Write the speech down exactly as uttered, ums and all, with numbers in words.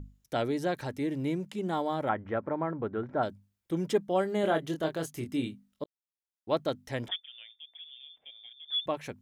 दस्तावेजाखातीर नेमकीं नांवां राज्याप्रमाण बदलतात, तुमचें पोरणें राज्य ताका स्थिती, वा तथ्यांच्या नोंदणी खाला करपाक शकता.